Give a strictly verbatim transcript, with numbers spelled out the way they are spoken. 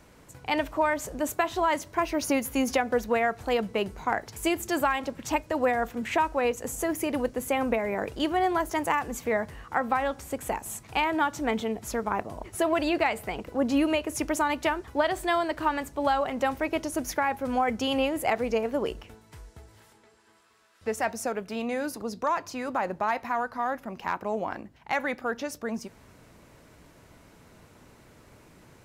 And of course, the specialized pressure suits these jumpers wear play a big part. Suits designed to protect the wearer from shockwaves associated with the sound barrier, even in less dense atmosphere, are vital to success, and not to mention survival. So what do you guys think? Would you make a supersonic jump? Let us know in the comments below, and don't forget to subscribe for more D News every day of the week. This episode of D News was brought to you by the Buy Power Card from Capital One. Every purchase brings you